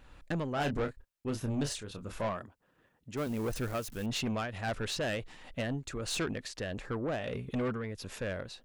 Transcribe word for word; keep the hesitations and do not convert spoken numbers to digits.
Emma Ladbruk was the mistress of the farm. Jointly with her husband, she might have her say, and to a certain extent her way, in ordering its affairs.